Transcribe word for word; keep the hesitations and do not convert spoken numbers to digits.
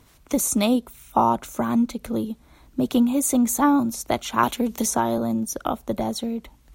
The snake fought frantically, making hissing sounds that shattered the silence of the desert.